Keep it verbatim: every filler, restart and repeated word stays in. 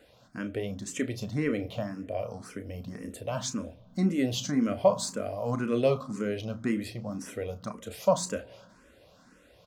and being distributed here in Cannes by All Three Media International. Indian streamer Hotstar ordered a local version of B B C One thriller Doctor Foster.